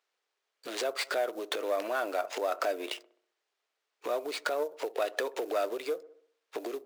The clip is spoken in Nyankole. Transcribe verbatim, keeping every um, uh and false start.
nooza kuhika aha ruguuto rwa mwanga owa kabiri. Waguhikaho okwate ogwa buryo